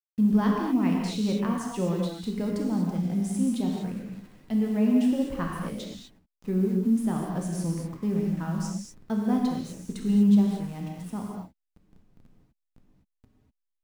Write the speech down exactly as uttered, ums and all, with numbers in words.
In black and white she had asked George to go to London and see Geoffrey, and arrange for the passage, through himself as a sort of clearing-house, of letters between Geoffrey and herself.